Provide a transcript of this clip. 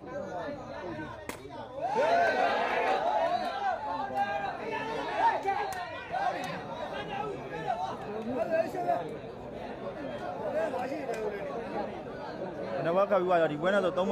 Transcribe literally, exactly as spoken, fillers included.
Nó quá cao quá rồi thì quên nó rồi